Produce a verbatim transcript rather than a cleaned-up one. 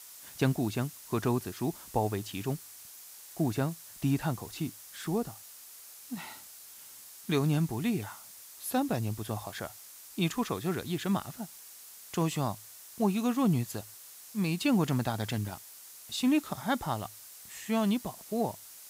将顾香和周子舒包围其中。顾香低叹口气说道：“流年不利啊，三百年不做好事，一出手就惹一身麻烦。周兄，我一个弱女子，没见过这么大的阵仗，心里可害怕了，需要你保护我。”